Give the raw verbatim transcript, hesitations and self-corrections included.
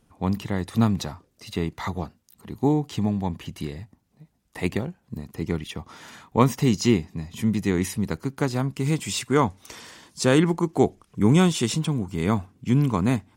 원키라의 두 남자 디제이 박원 그리고 김홍범 피디의 대결, 네, 대결이죠. 원스테이지 네, 준비되어 있습니다. 끝까지 함께 해주시고요. 자, 일 부 끝곡 용현 씨의 신청곡이에요. 윤건의